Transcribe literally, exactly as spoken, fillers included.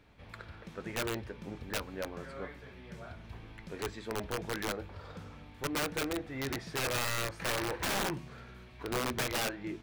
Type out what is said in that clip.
praticamente andiamo andiamo let's go, perché ci sono un po' un coglione. Fondamentalmente ieri sera stavano prendendo i bagagli